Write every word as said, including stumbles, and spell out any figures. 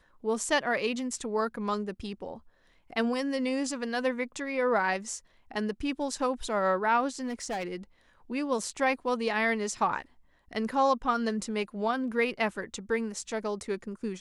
will set our agents to work among the people. And when the news of another victory arrives, and the people's hopes are aroused and excited, we will strike while the iron is hot, and call upon them to make one great effort to bring the struggle to a conclusion.